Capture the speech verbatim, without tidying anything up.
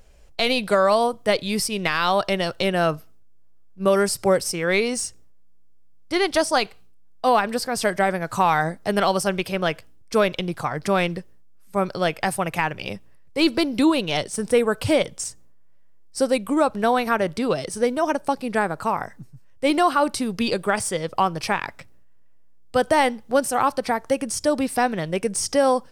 any girl that you see now in a in a motorsport series didn't just like, oh, I'm just gonna start driving a car, and then all of a sudden became like, joined IndyCar, joined from like F one Academy. They've been doing it since they were kids. So they grew up knowing how to do it. So they know how to fucking drive a car. They know how to be aggressive on the track. But then once they're off the track, they can still be feminine. They can still